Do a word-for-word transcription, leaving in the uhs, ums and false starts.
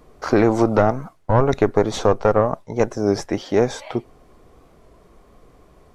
θλίβουνταν όλο και περισσότερο για τις δυστυχίες του